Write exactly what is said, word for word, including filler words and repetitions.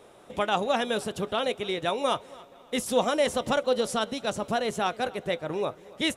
पड़ा हुआ है, मैं उसे छुटाने के लिए जाऊंगा। इस सुहाने सफर को जो शादी का सफर है इसे आकर के तय करूंगा। किस